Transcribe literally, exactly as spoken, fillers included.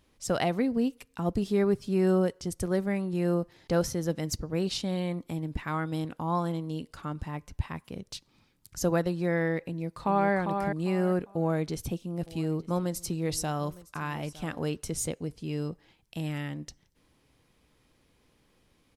So every week, I'll be here with you, just delivering you doses of inspiration and empowerment, all in a neat, compact package. So whether you're in your car, in your car on a commute, car, or just taking a few moments to yourself, I can't wait to sit with you and